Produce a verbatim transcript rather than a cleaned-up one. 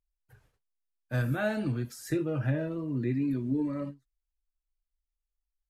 A man with silver hair leading a woman.